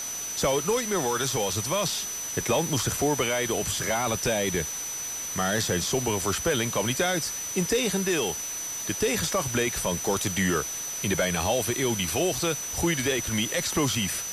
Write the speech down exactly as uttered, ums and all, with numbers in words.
zou het nooit meer worden zoals het was. Het land moest zich voorbereiden op schrale tijden. Maar zijn sombere voorspelling kwam niet uit. Integendeel, de tegenslag bleek van korte duur. In de bijna halve eeuw die volgde groeide de economie explosief.